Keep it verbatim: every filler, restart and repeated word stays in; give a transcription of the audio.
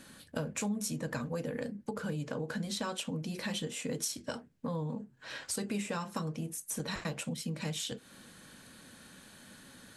呃中级的岗位的人，不可以的，我肯定是要从低开始学起的，嗯，所以必须要放低姿态，重新开始。